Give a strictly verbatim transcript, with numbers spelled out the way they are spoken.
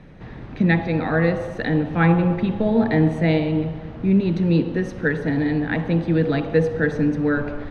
connecting artists and finding people and saying, you need to meet this person and I think you would like this person's work.